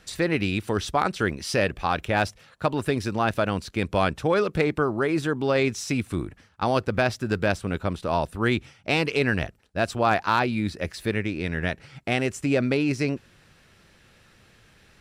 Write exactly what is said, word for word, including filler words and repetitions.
Xfinity for sponsoring said podcast. A couple of things in life I don't skimp on. Toilet paper, razor blades, seafood. I want the best of the best when it comes to all three. And internet. That's why I use Xfinity Internet. And it's the amazing